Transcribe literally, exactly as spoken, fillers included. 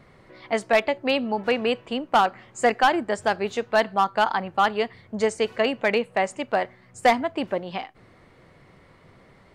इस बैठक में मुंबई में थीम पार्क, सरकारी दस्तावेजों पर मां का अनिवार्य जैसे कई बड़े फैसले पर सहमति बनी है।